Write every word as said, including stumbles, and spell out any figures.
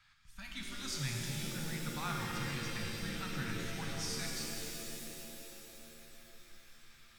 Thank you for listening to You Can Read the Bible. Today is day three hundred forty-six.